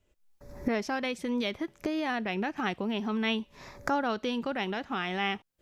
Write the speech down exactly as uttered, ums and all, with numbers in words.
Rồi sau đây xin giải thích cái đoạn đối thoại của ngày hôm nay. Câu đầu tiên của đoạn đối thoại là